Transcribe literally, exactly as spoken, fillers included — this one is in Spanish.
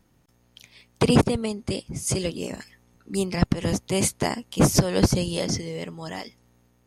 Tristemente se lo llevan, mientras protesta que solo seguía su deber moral.